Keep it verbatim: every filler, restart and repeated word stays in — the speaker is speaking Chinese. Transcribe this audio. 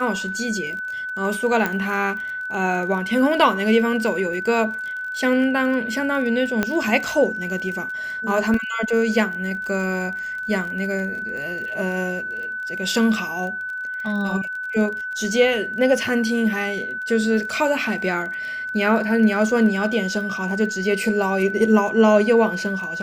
刚好是季节，然后苏格兰它呃往天空岛那个地方走，有一个相当相当于那种入海口那个地方，然后他们那儿就养那个养那个呃呃这个生蚝，然后哦，就直接那个餐厅还就是靠着海边儿，你要他你要说你要点生蚝，他就直接去捞一捞捞一网生蚝上